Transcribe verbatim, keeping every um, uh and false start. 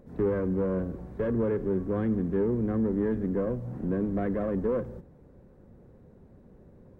To have uh, said what it was going to do a number of years ago, and then by golly do it.